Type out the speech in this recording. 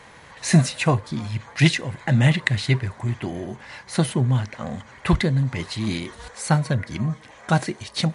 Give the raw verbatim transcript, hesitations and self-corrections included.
Since Choki, Bridge of America Shebe Kuidu, Sasuma Tang, Tukta Nang Beji, Sansam Jim, Gazi Chim